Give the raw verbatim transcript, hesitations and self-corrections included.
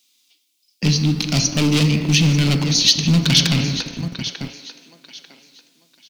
Ez dut aspaldian ikusi honelako sistema kaskarrik.